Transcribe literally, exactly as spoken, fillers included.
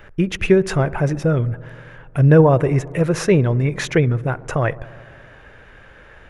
Each pure type has its own, and no other is ever seen on the extreme of that type.